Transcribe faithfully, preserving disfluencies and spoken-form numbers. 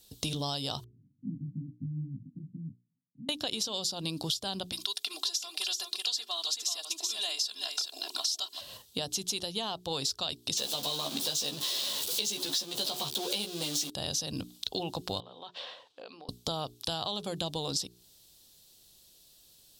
tila. Ja aika iso osa niin kuin stand-upin tutkimuksesta on kirjoitettu tosi vahvasti sieltä niin kuin yleisön näkökulmasta. Ja sitten siitä jää pois kaikki se tavallaan, mitä sen esityksen, mitä tapahtuu ennen sitä ja sen ulkopuolella. Mutta tämä Oliver Double on